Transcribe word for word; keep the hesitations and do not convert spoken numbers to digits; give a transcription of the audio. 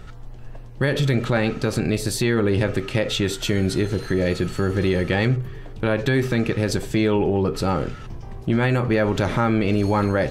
Ratchet and Clank doesn't necessarily have the catchiest tunes ever created for a video game, but I do think it has a feel all its own. You may not be able to hum any one Ratchet